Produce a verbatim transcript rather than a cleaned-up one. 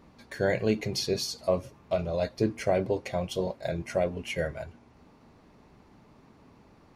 It currently consists of an elected tribal council and tribal chairman.